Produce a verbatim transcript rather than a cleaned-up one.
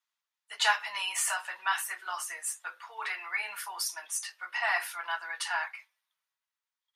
The Japanese suffered massive losses but poured in reinforcements to prepare for another attack.